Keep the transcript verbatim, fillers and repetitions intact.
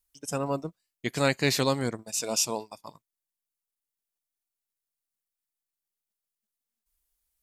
Bir de tanımadım. Yakın arkadaş olamıyorum mesela salonda falan.